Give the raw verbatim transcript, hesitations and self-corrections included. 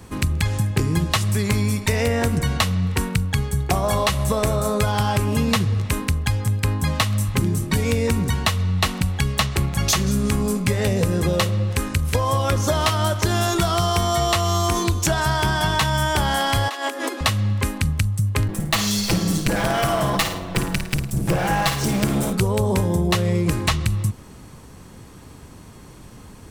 It's the end of the line. We've been together for such a long time. Now that you go away,